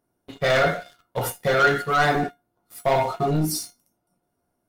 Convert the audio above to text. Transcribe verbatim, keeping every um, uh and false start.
pair of peregrine falcons.